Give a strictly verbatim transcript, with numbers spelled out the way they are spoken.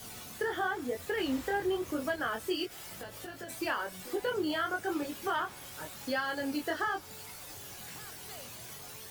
सः यत्र इंटर्निंग कुर्वन् आसीत् तत्र तस्य अद्भुतं नियामकं मिलित्वा अत्यानन्दितः।